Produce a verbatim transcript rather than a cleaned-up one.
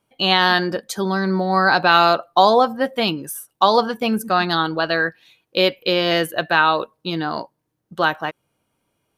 and to learn more about all of the things, all of the things going on, whether it is about, you know, Black Lives